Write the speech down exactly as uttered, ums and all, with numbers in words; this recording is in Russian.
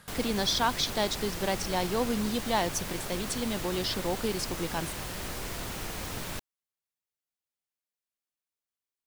Карина Шах считает, что избиратели Айовы не являются представителями более широкой республиканской